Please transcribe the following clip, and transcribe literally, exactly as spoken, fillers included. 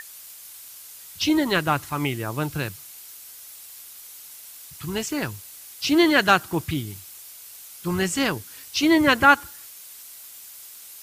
Cine ne-a dat familia, vă întreb? Dumnezeu. Cine ne-a dat copiii? Dumnezeu. Cine ne-a dat